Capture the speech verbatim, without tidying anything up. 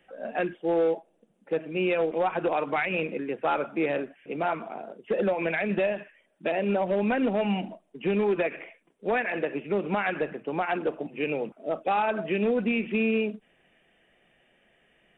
ألف وثلاثمئة وواحد وأربعين اللي صارت فيها الإمام سأله من عنده بأنه من هم جنودك؟ وين عندك جنود؟ ما عندك أنتم، ما عندكم جنود. قال جنودي في